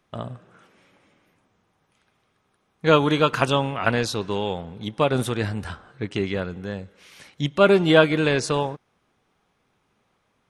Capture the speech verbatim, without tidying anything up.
어. 그러니까 우리가 가정 안에서도 입 바른 소리 한다 이렇게 얘기하는데, 입 바른 이야기를 해서